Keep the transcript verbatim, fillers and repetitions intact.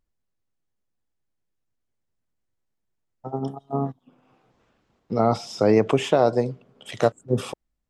Ah, nossa, aí é puxado, hein? Ficar sem fome.